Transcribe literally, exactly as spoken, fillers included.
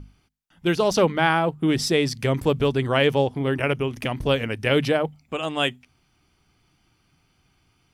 There's also Mao, who is Sei's Gunpla building rival, who learned how to build Gunpla in a dojo. But unlike